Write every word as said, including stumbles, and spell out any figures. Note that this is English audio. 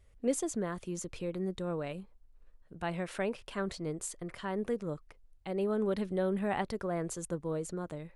Missus Matthews appeared in the doorway. By her frank countenance and kindly look, anyone would have known her at a glance as the boy's mother.